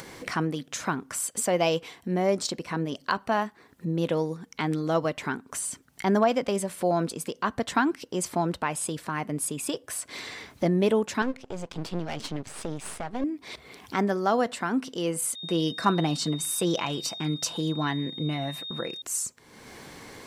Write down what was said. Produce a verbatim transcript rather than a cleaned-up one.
become the trunks. So they merge to become the upper, middle, and lower trunks. And the way that these are formed is the upper trunk is formed by C five and C six. The middle trunk is a continuation of C seven. And the lower trunk is the combination of C eight and T one nerve roots.